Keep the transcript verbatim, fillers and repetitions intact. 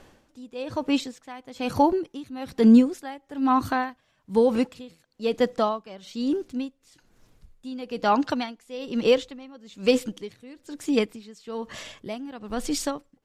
Die Idee kam, ist, dass du gesagt hast, hey komm, ich möchte einen Newsletter machen, der wirklich jeden Tag erscheint mit deinen Gedanken. Wir haben gesehen, im ersten Memo, das war wesentlich kürzer gewesen, jetzt ist es schon länger, aber was ist so